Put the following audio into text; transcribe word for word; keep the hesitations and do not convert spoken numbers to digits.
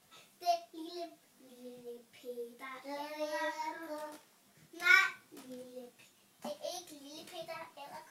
Det lille, lille Peter Edderkop. Nej, lille Peter. Det er ikke lille Peter Edderkop.